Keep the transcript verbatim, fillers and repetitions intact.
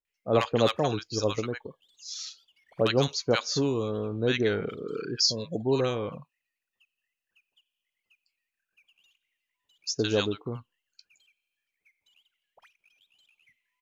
Alors que maintenant on l'utilisera jamais quoi. Par exemple, ce perso, euh, Meg euh, et son robot là. Euh... C'est-à-dire de quoi?